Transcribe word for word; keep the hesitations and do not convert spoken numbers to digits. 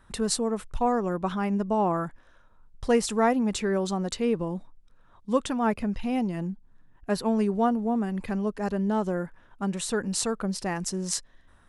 to a sort of parlor behind the bar, placed writing materials on the table, looked at my companion, as only one woman can look at another under certain circumstances,